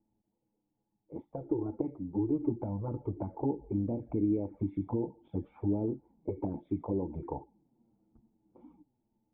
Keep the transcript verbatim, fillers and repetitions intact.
Estatu batek burututa onartutako indarkeria fisiko, sexual eta psikologiko.